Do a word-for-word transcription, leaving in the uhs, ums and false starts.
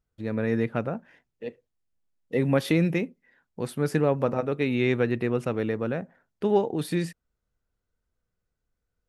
या मैंने ये देखा था, एक, एक मशीन थी, उसमें सिर्फ आप बता दो कि ये वेजिटेबल्स अवेलेबल है, तो वो उसी